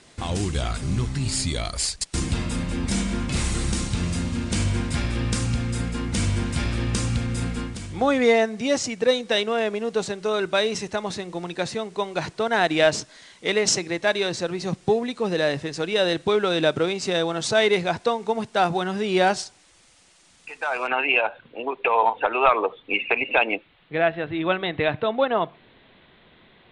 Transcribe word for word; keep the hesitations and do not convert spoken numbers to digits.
Ahora, noticias. Muy bien, diez y treinta y nueve minutos en todo el país. Estamos en comunicación con Gastón Arias. Él es secretario de Servicios Públicos de la Defensoría del Pueblo de la provincia de Buenos Aires. Gastón, ¿cómo estás? Buenos días. ¿Qué tal? Buenos días. Un gusto saludarlos y feliz año. Gracias, igualmente, Gastón. Bueno,